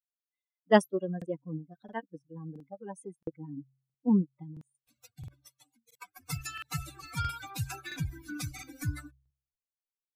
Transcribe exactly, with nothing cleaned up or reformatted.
Dasturimiz yakuniga qadar biz bilan birga bo'lasiz degan umiddamiz.